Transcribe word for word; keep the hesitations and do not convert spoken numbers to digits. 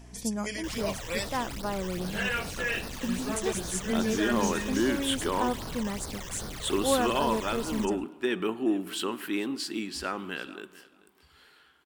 single interest without violating it. Consists in injuries of domestics. Så svarar mot det behov som finns i samhället.